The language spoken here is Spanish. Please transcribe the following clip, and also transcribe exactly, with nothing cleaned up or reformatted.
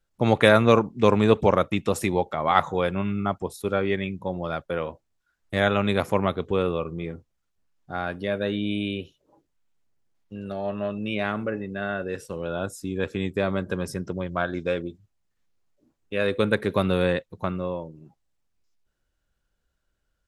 como quedando dor- dormido por ratitos y boca abajo, en una postura bien incómoda, pero era la única forma que pude dormir. Ah, ya de ahí, no, no, ni hambre ni nada de eso, ¿verdad? Sí, definitivamente me siento muy mal y débil. Ya de cuenta que cuando, cuando